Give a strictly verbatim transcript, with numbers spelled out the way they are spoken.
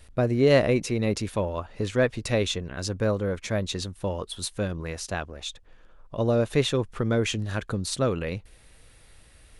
By the year eighteen eighty-four, his reputation as a builder of trenches and forts was firmly established. Although official promotion had come slowly,